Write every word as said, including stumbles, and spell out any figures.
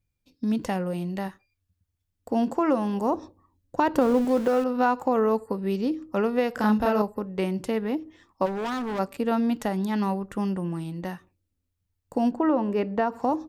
mita lwenda. Ku nkulungo kwata oluguudo oluvaako olwokubiri oluva e Kampala okudda Entebbe obuwanvu bwa kilomita nnya n'obutundu mwenda. Ku nkulungo eddako